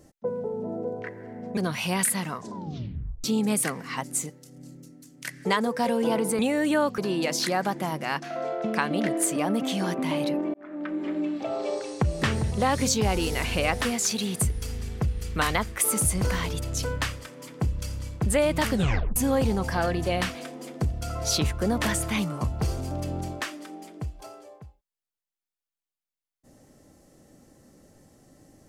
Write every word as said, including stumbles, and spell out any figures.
のヘアサロン G メゾン初ナノカロイヤルゼニューヨークリーやシアバターが髪にツヤめきを与えるラグジュアリーなヘアケアシリーズマナックススーパーリッチ贅沢なローズオイルの香りで至福のバスタイムを